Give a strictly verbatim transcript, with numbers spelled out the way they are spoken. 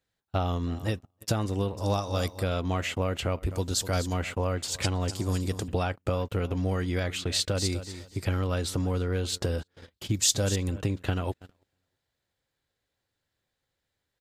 Um, it sounds a little, a lot like uh, martial arts, how people describe martial arts. It's kind of like even when you get to black belt, or the more you actually study, you kind of realize the more there is to keep studying, and things kind of open.